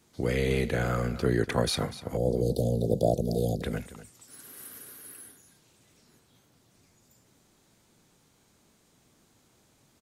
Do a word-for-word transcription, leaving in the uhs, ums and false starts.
way down through your torso, all the way down to the bottom of the abdomen.